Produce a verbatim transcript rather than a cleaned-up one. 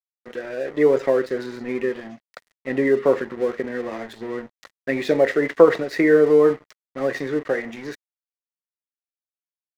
uh, deal with hearts as is needed, and, and do your perfect work in their lives, Lord. Thank you so much for each person that's here, Lord. And all these things we pray in Jesus' name.